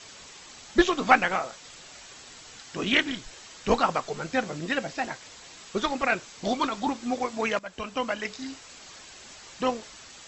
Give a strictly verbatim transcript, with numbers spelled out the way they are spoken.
biso to vanda kaka to yebi to ka ba commentaire ba mindele ba sala vous comprenez vous mona groupe moko boya ba tonton ba leki donc